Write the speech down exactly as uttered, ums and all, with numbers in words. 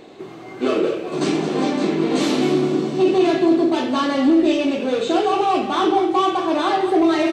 Lola. Ipinatutupad na ng U K Immigration ang mga bagong patakaran sa mga